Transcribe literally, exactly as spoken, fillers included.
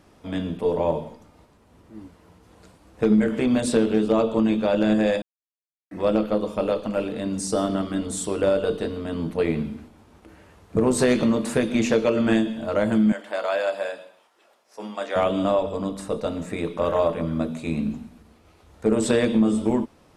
मिन तुराब, फिर मिट्टी में से ग़िज़ा को निकाला है। वलक़द ख़लक़नल इंसान मिन सुलालतिन मिन तीन, फिर उसे एक नुत्फ़े की शक्ल में रहम में ठहराया है। सुम्मा जअलनाहु नुत्फ़तन फ़ी क़रारिन मकीन, फिर उसे एक मज़बूत